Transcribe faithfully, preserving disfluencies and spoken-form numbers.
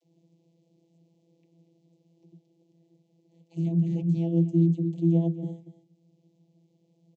Я бы хотела, это людям приятно.